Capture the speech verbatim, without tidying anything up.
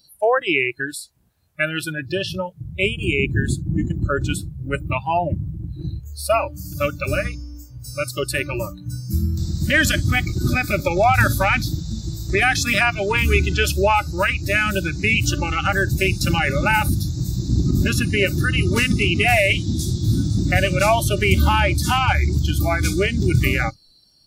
forty acres, and there's an additional eighty acres you can purchase with the home. So, without delay, let's go take a look. Here's a quick clip of the waterfront. We actually have a way we can just walk right down to the beach about one hundred feet to my left. This would be a pretty windy day, and it would also be high tide, which is why the wind would be up.